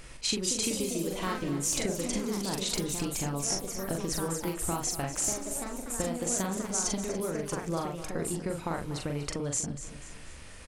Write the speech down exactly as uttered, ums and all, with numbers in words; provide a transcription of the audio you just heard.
She was too busy with happiness to have attended much to his details of his worldly prospects, but at the sound of his tender words of love her eager heart was ready to listen.